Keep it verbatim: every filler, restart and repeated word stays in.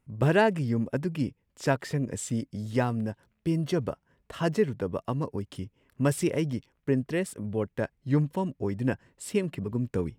ꯚꯥꯔꯥꯒꯤ ꯌꯨꯝ ꯑꯗꯨꯒꯤ ꯆꯥꯛꯁꯪ ꯑꯁꯤ ꯌꯥꯝꯅ ꯄꯦꯟꯖꯕ ꯊꯥꯖꯔꯨꯗꯕ ꯑꯃ ꯑꯣꯏꯈꯤ; ꯃꯁꯤ ꯑꯩꯒꯤ ꯄꯤꯟꯇꯦꯔꯦꯁꯠ ꯕꯣꯔꯗꯇ ꯌꯨꯝꯐꯝ ꯑꯣꯏꯗꯨꯅ ꯁꯦꯝꯈꯤꯕꯒꯨꯝ ꯇꯧꯏ!